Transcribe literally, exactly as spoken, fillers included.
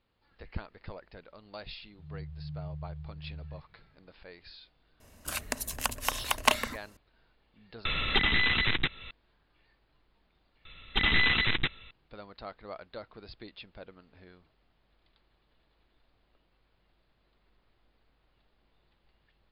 They can't be collected unless you break the spell by punching a book in the face. Again, doesn't... But then we're talking about a duck with a speech impediment who...